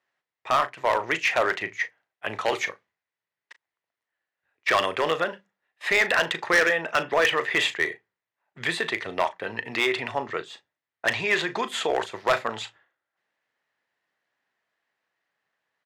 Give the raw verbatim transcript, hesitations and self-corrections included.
part of our rich heritage and culture. John O'Donovan, famed antiquarian and writer of history, visited Kilnocton in the eighteen hundreds, and he is a good source of reference